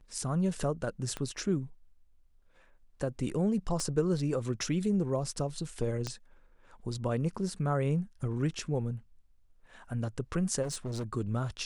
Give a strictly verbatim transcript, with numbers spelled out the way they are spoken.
Sonia felt that this was true, that the only possibility of retrieving the Rostovs' affairs was by Nicholas marrying a rich woman, and that the princess was a good match.